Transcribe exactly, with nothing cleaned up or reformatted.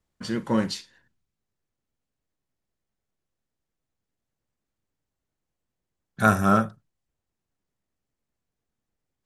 Me conte. Aham.